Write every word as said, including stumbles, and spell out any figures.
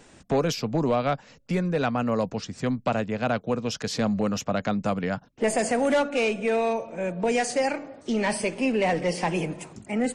Por eso Buruaga tiende la mano a la oposición para llegar a acuerdos que sean buenos para Cantabria. Les aseguro que yo eh, voy a ser inasequible al desaliento. En